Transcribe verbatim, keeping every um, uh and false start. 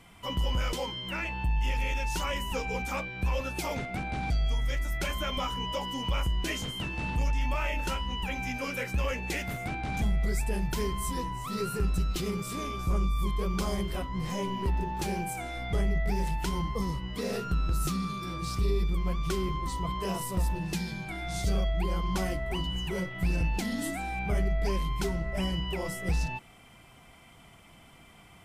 Kommt drum herum, nein, ihr redet Scheiße und habt braune Zungen. Du willst es besser machen, doch du machst nichts. Nur die Mainratten bringt die null sechs neun Hits. Du bist ein Witz, wir sind die Kings. Frankfurt der Mainratten hängen mit dem Prinz. Mein Imperium, uh, Geld, Musik. Ich lebe mein Leben, ich mach das, was mir liegt. Stopp mir am Mic und rap wie ein Beast. Mein Imperium, ein Boss, echt